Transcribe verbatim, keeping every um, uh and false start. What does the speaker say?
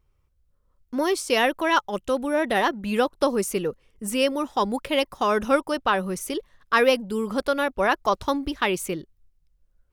মই শ্বেয়াৰ কৰা অ'টোবোৰৰ দ্বাৰা বিৰক্ত হৈছিলো যিয়ে মোৰ সমুখেৰে খৰধৰকৈ পাৰ হৈছিল আৰু এক দুৰ্ঘটনাৰ পৰা কথমপি সাৰিছিল।